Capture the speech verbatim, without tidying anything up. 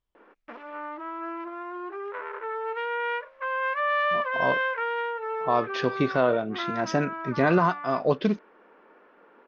A- Abi çok iyi karar vermişsin ya. Sen genelde ha- o tür